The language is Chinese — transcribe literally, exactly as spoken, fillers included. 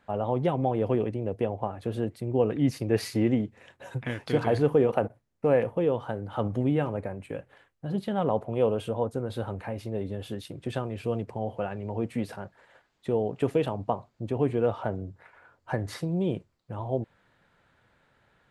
啊，然后样貌也会有一定的变化，就是经过了疫情的洗礼，哎，对对，就还是会有很，对，会有很很不一样的感觉。但是见到老朋友的时候，真的是很开心的一件事情。就像你说，你朋友回来，你们会聚餐，就就非常棒，你就会觉得很很亲密，然后